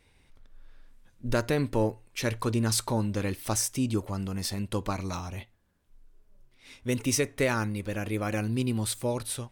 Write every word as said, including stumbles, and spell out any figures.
Da tempo cerco di nascondere il fastidio quando ne sento parlare. ventisette anni per arrivare al minimo sforzo